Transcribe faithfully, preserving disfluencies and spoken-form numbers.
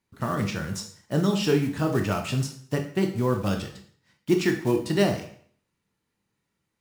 car insurance, and they'll show you coverage options that fit your budget. Get your quote today